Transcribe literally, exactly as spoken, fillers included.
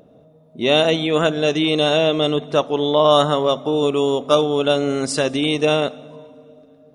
يا أيها الذين آمنوا اتقوا الله وقولوا قولا سديدا